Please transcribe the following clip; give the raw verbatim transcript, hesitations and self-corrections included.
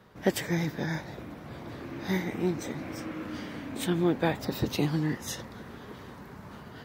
That's a graveyard. Their entrance. So I went back to fifteen hundreds.